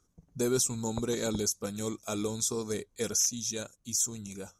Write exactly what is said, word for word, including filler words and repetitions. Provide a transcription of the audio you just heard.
Debe su nombre al español Alonso de Ercilla y Zúñiga.